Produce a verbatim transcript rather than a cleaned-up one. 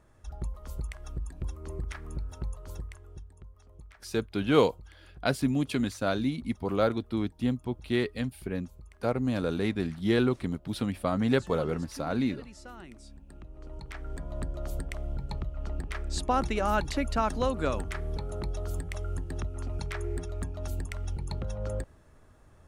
Excepto yo. Hace mucho me salí y por largo tuve tiempo que enfrentarme a la ley del hielo que me puso mi familia por haberme salido. Spot the odd TikTok logo.